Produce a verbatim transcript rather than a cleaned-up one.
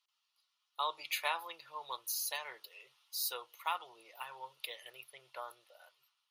I'll be traveling home on Saturday, so probably I won't get anything done then.